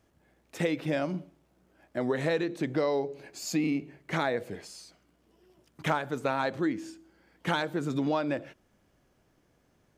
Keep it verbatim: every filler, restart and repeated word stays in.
take him, and we're headed to go see Caiaphas. Caiaphas, the high priest. Caiaphas is the one that